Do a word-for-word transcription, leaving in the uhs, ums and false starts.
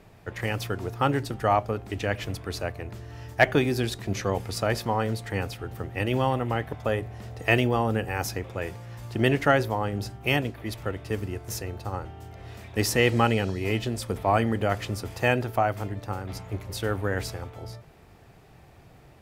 are transferred with hundreds of droplet ejections per second, Echo users control precise volumes transferred from any well in a microplate to any well in an assay plate to miniaturize volumes and increase productivity at the same time. They save money on reagents with volume reductions of ten to five hundred times and conserve rare samples.